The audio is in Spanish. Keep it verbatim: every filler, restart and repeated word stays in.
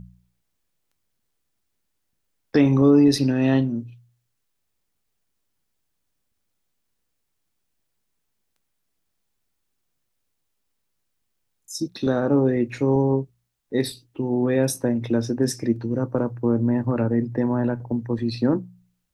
Tengo diecinueve años. Sí, claro, de hecho estuve hasta en clases de escritura para poder mejorar el tema de la composición